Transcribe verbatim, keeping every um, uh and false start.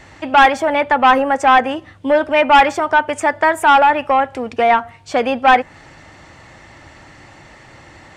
बारिशों ने तबाही मचा दी। मुल्क में बारिशों का पिछहत्तर साल रिकॉर्ड टूट गया। शदीद बारिश